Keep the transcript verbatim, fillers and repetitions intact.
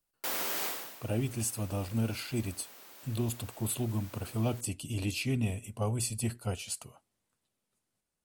Правительства должны расширить доступ к услугам профилактики и лечения и повысить их качество.